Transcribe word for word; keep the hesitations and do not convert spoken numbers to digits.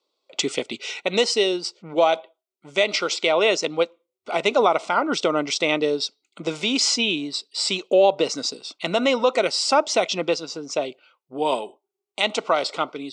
two fifty. And this is what venture scale is. And what I think a lot of founders don't understand is the V Cs see all businesses. And then they look at a subsection of businesses and say, whoa, enterprise companies